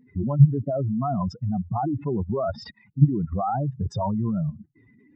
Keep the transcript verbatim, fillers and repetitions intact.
one hundred thousand miles and a body full of rust into a drive that's all your own.